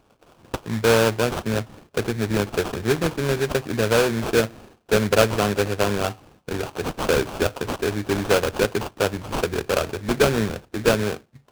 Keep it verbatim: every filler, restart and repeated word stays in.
bo właśnie jesteśmy w jesteśmy. Musimy wyjść i dawali się ten brak zaangażowania jakoś przejść, jakoś wizualizować, jakoś sprawić sobie to radę. Wyganiemy, wyganiemy